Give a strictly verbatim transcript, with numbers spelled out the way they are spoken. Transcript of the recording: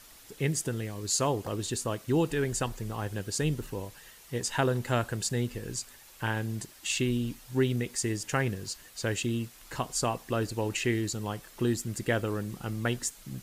instantly I was sold. I was just like, you're doing something that I've never seen before. It's Helen Kirkham sneakers, and she remixes trainers. So she cuts up loads of old shoes and like glues them together and, and makes